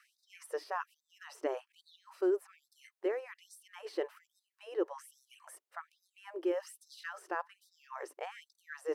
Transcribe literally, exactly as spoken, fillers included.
Here's the shop for Mother's Day. The U Foods Market. They're your destination for unbeatable savings, from premium gifts to show-stopping flowers and